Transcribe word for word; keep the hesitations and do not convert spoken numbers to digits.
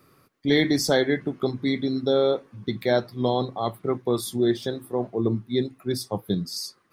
Clay decided to compete in the decathlon after persuasion from Olympian Chris Huffins.